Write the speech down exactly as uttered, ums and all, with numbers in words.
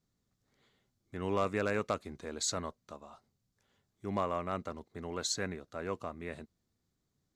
Minulla on vielä jotakin teille sanottavaa. Jumala on antanut minulle sen, jota joka miehen